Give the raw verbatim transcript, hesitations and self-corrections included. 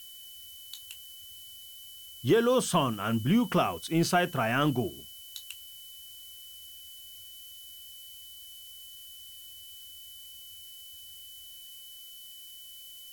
Yellow sun and blue clouds inside triangle.